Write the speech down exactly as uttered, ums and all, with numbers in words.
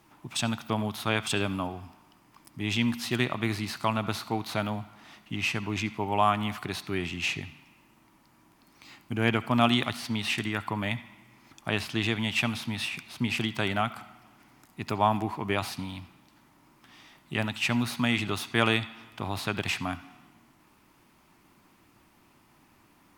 upřen k tomu, co je přede mnou. Běžím k cíli, abych získal nebeskou cenu, jíž je boží povolání v Kristu Ježíši. Kdo je dokonalý, ať smýšlí jako my, a jestliže v něčem smýšlíte jinak, i to vám Bůh objasní. Jen k čemu jsme již dospěli, toho se držme.